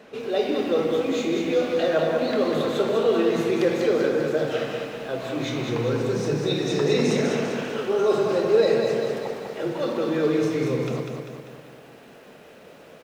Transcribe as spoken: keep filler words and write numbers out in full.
L'aiuto al suicidio era punito allo stesso modo dell'istigazione al suicidio, con le stesse pene sedenti, sono cose ben diverse. È un conto violistico.